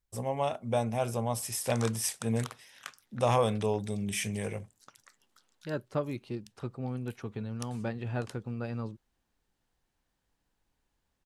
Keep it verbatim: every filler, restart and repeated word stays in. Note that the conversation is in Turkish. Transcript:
ama ben her zaman sistem ve disiplinin daha önde olduğunu düşünüyorum. Ya tabii ki takım oyunu da çok önemli ama bence her takımda en az